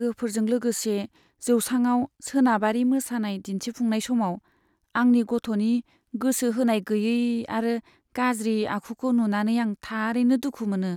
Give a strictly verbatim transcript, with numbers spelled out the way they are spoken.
लोगोफोरजों लोगोसे जौसाङाव सोनाबारि मोसानाय दिन्थिफुंनाय समाव आंनि गथ'नि गोसो होनाय गैयै आरो गाज्रि आखुखौ नुनानै आं थारैनो दुखु मोनो।